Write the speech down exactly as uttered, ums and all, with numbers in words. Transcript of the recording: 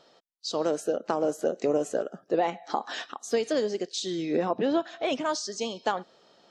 收垃圾、倒垃圾、丢垃圾了，对不对？好，好，所以这个就是一个制约哈。比如说，哎，你看到时间一到，